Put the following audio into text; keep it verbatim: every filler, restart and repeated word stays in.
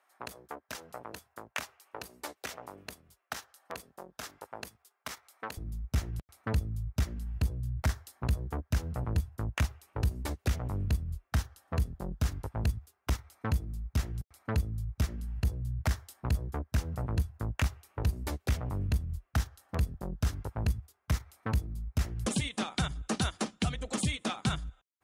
Cosita, uh, uh, dame tu cosita, uh.